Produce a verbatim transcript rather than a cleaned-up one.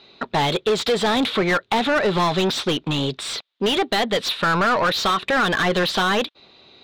Bed is designed for your ever-evolving sleep needs. Need a bed that's firmer or softer on either side?